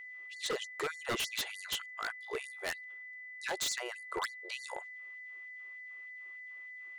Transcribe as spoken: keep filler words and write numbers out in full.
It's as good as chance, I believe, and that's saying a great deal.